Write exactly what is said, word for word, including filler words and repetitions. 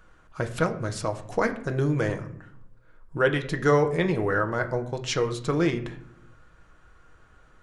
I felt myself quite a new man, ready to go anywhere my uncle chose to lead.